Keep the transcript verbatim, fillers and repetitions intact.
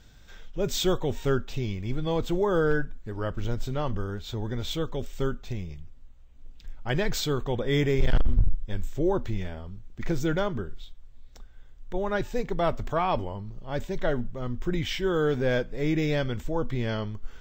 Let's circle thirteen. Even though it's a word, it represents a number, so we're going to circle thirteen. I next circled eight A M and four P M because they're numbers. But when I think about the problem, I think I, I'm pretty sure that eight A M and four P M